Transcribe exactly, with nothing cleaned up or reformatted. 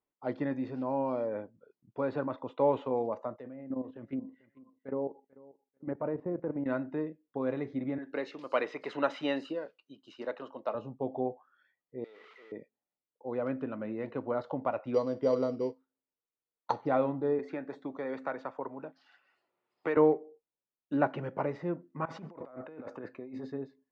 Hay quienes dicen, no, eh, puede ser más costoso, bastante menos, en fin, pero, pero me parece determinante poder elegir bien el precio, me parece que es una ciencia y quisiera que nos contaras un poco, eh, eh, obviamente en la medida en que puedas comparativamente hablando, hacia dónde sientes tú que debe estar esa fórmula, pero la que me parece más importante de las tres que dices es